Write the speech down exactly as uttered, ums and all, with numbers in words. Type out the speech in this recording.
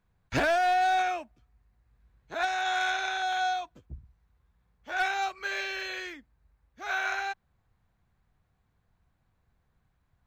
Help! Help! Help me! Help!